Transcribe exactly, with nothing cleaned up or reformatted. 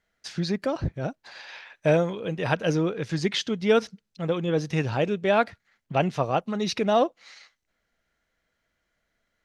Physiker, ja. Äh, und er hat also Physik studiert an der Universität Heidelberg. Wann, verraten wir nicht genau.